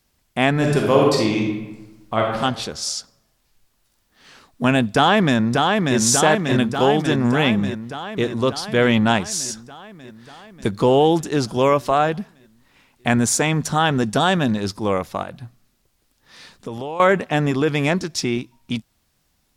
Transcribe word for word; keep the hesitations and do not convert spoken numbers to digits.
and the devotee are conscious. When a diamond, diamond is set diamond, in a golden diamond, ring, diamond, diamond, it looks diamond, very nice. Diamond, diamond, the gold is glorified, and at the same time the diamond is glorified. The Lord and the living entity